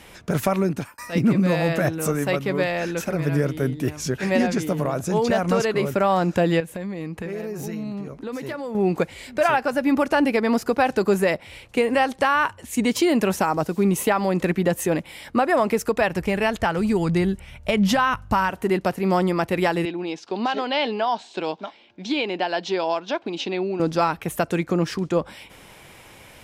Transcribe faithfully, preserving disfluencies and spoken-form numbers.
per farlo entrare sai in un bello, nuovo pezzo di sai Bad che Bunny. Bello, sarebbe che divertentissimo. Che io ci sto provando. O un attore dei Frontalier, sai in mente? Per esempio. Mm, lo mettiamo sì. ovunque. Però sì. la cosa più importante che abbiamo scoperto cos'è? Che in realtà si decide entro sabato, quindi siamo in trepidazione. Ma abbiamo anche scoperto che in realtà lo yodel è già parte del patrimonio immateriale dell'UNESCO, ma sì. non è il nostro. No. Viene dalla Georgia, quindi ce n'è uno già che è stato riconosciuto